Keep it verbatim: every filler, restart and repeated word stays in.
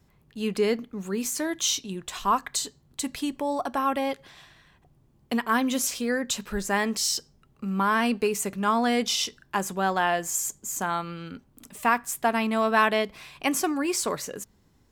You did research, you talked to people about it, and I'm just here to present my basic knowledge as well as some facts that I know about it and some resources.